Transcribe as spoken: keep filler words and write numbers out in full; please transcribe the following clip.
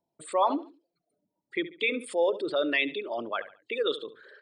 From fifteen four two thousand nineteen onward. ठीक है दोस्तों,